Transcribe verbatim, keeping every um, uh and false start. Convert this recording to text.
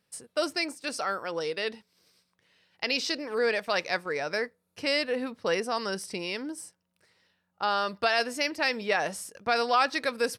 those things just aren't related. And he shouldn't ruin it for like every other kid who plays on those teams. Um, but at the same time, yes, by the logic of this